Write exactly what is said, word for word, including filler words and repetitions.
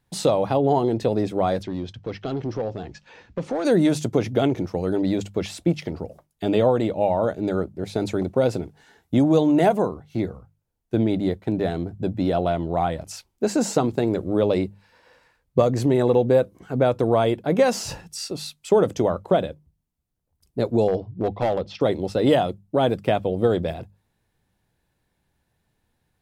So, how long until these riots are used to push gun control? Thanks. Before they're used to push gun control, they're going to be used to push speech control. And they already are, and they're they're censoring the president. You will never hear the media condemn the B L M riots. This is something that really bugs me a little bit about the right. I guess it's sort of to our credit that we'll we'll call it straight and we'll say, yeah, riot at the Capitol, very bad.